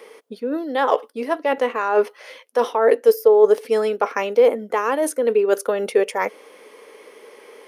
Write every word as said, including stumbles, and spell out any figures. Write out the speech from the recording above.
You know, you have got to have the heart, the soul, the feeling behind it, and that is gonna be what's going to attract